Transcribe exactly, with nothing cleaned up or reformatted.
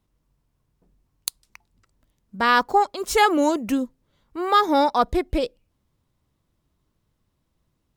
Baako nkyɛmu du mmɔho ɔpepe.